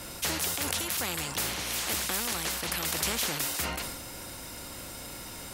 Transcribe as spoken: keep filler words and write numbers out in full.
and keyframing, and unlike the competition,